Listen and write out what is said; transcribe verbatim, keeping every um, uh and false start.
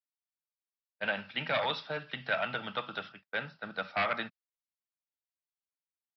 Wenn ein Blinker ausfällt, blinkt der andere mit doppelter Frequenz, damit der Fahrer den